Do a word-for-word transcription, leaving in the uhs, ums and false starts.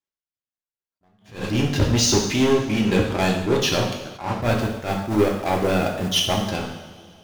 Man verdient nicht so viel wie in der freien Wirtschaft, arbeitet dafür aber entspannter.